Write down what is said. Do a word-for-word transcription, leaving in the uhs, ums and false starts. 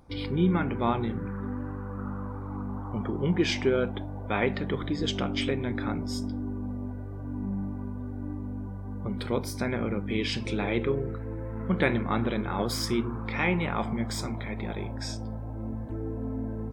dich niemand wahrnimmt und du ungestört weiter durch diese Stadt schlendern kannst und trotz deiner europäischen Kleidung und deinem anderen Aussehen keine Aufmerksamkeit erregst.